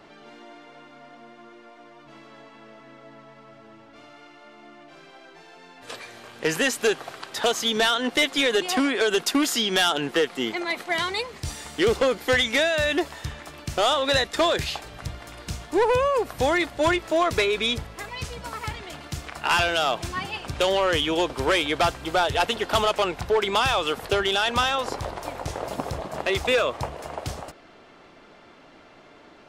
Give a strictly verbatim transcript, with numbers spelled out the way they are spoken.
Is this the Tussey Mountain fifty or the yeah. two or the Tussey Mountain fifty? Am I frowning? You look pretty good. Oh, look at that tush. Woohoo! forty, forty-four, baby. How many people ahead of me? I don't know. Am I eight? Don't worry, you look great. You're about, you're about. I think you're coming up on forty miles or thirty-nine miles. Yeah. How you feel?